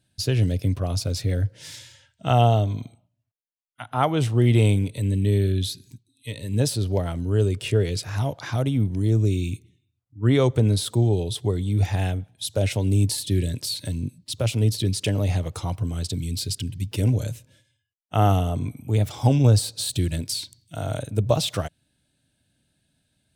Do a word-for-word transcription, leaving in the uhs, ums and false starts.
decision-making process here. Um, I was reading in the news, and this is where I'm really curious, how how do you really reopen the schools where you have special needs students, and special needs students generally have a compromised immune system to begin with? Um, we have homeless students, uh, the bus driver.